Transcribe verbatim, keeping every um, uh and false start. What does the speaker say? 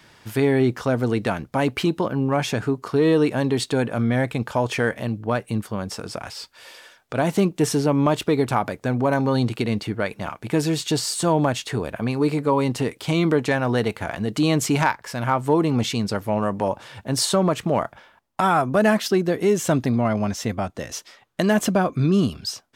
Very cleverly done by people in Russia who clearly understood American culture and what influences us. But I think this is a much bigger topic than what I'm willing to get into right now because there's just so much to it. I mean, we could go into Cambridge Analytica and the D N C hacks and how voting machines are vulnerable and so much more. Ah, but actually there is something more I want to say about this, and that's about memes.